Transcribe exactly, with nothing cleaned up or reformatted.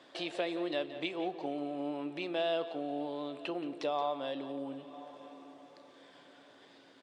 فينبئكم بما كنتم تعملون